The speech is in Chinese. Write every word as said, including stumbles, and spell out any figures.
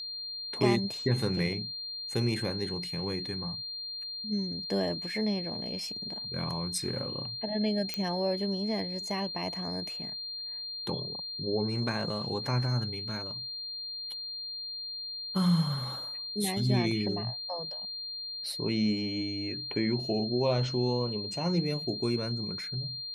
推甘甜点。淀粉酶分泌出来的那种甜味，对吗？嗯，对，不是那种类型的，了解了，它的那个甜味儿就明显是加了白糖的甜。懂了，我明白了，我大大的明白了啊。所蛮喜欢吃以，馒头的。所以对于火锅来说，你们家那边火锅一般怎么吃呢？